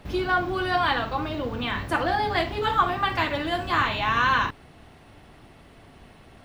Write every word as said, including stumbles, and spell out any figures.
พี่เริ่มพูดเรื่องอะไรเราก็ไม่รู้เนี่ยจากเรื่องเล็กๆพี่ก็ทำให้มันกลายเป็นเรื่องใหญ่อะ